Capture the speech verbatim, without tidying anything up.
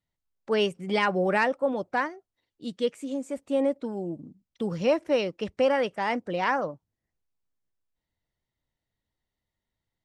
Pues, laboral como tal, ¿y qué exigencias tiene tu tu jefe? ¿Qué espera de cada empleado?